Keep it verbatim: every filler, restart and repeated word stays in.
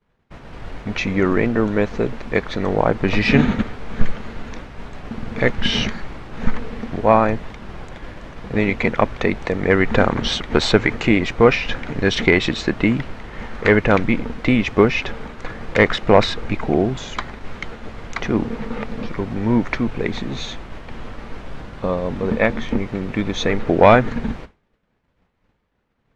into your render method, X and Y position, X, Y, and then you can update them every time a specific key is pushed. In this case it's the D. Every time B, D is pushed, X plus equals two. So it'll move two places um, with the X, and you can do the same for Y.